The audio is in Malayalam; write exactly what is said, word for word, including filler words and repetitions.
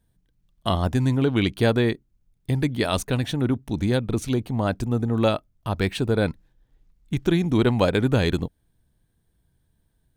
ആദ്യം നിങ്ങളെ വിളിക്കാതെ എന്റെ ഗ്യാസ് കണക്ഷൻ ഒരു പുതിയ അഡ്രസ്സിലേക്ക് മാറ്റുന്നതിനുള്ള അപേക്ഷ തരാൻ ഇത്രയും ദൂരം വരരുതായിരുന്നു.